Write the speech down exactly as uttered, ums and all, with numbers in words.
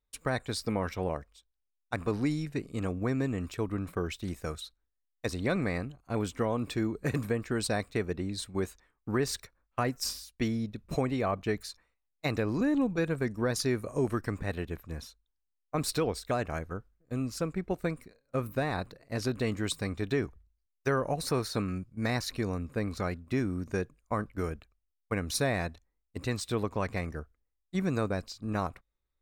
practice the martial arts. I believe in a women and children first ethos. As a young man, I was drawn to adventurous activities with risk, height, speed, pointy objects, and a little bit of aggressive over-competitiveness. I'm still a skydiver, and some people think of that as a dangerous thing to do. There are also some masculine things I do that aren't good. When I'm sad, it tends to look like anger, even though that's not